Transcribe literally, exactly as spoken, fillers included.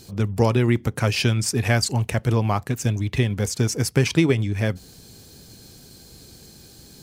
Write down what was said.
the broader repercussions it has on capital markets and retail investors, especially when you have